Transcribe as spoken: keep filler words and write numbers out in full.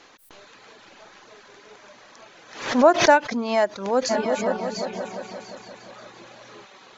Вот так нет, вот нет.